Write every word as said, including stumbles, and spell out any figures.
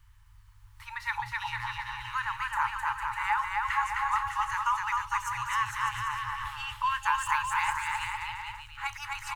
ที่ไม่ใช่ของพี่ก็จะไม่จับแล้วถ้าสมมติว่าเขาจะต้องไปต้องไปใส่หน้าพี่ก็จะใส่แสงให้พี่